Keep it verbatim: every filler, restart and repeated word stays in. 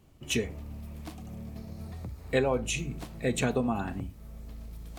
G. E l'oggi è già domani.